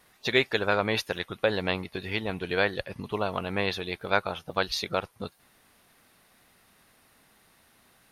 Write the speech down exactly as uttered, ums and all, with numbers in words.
See kõik oli väga meisterlikult välja mängitud ja hiljem tuli välja, et mu tulevane mees oli ikka väga seda valssi kartnud.